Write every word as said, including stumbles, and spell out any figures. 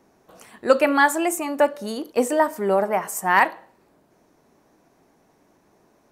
Lo que más le siento aquí es la flor de azahar.